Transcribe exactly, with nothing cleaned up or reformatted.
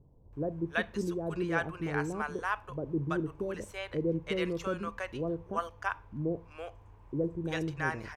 ladde sukkunde yadude e asman labɗo baɗɗo duule seeɗa eɗen coyno kadi wolka mo yaltinani